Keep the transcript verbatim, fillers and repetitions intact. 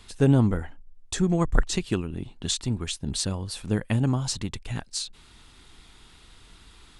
The number. Two more particularly distinguished themselves for their animosity to cats.